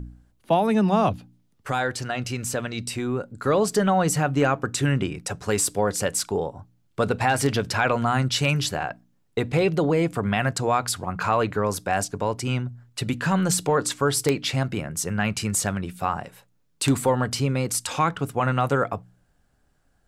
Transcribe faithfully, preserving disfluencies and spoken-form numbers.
falling in love. Prior to nineteen seventy-two, girls didn't always have the opportunity to play sports at school. But the passage of Title nine changed that. It paved the way for Manitowoc's Roncalli girls basketball team to become the sport's first state champions in nineteen seventy-five. Two former teammates talked with one another about